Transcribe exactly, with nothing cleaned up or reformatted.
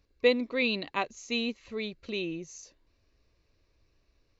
Bin Green at C three please.